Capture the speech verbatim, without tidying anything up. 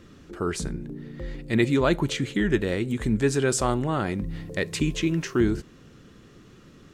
person. And if you like what you hear today, you can visit us online at teaching truth